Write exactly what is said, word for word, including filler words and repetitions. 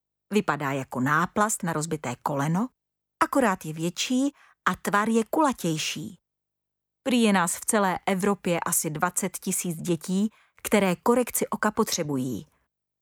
Vypadá jako náplast na rozbité koleno, akorát je větší a tvar je kulatější. Prý je nás v celé Evropě asi dvacet tisíc dětí, které korekci oka potřebují.